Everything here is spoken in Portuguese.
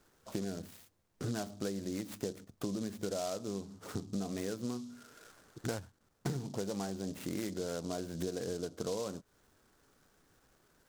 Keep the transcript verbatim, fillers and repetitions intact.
aqui nas, nas playlists, que é tipo, tudo misturado na mesma. É. Coisa mais antiga, mais de ele- eletrônico.